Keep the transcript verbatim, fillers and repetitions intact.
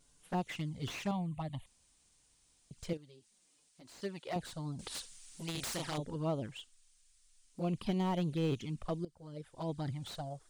affection is shown by the activity, and civic excellence needs the help of others. One cannot engage in public life all by himself.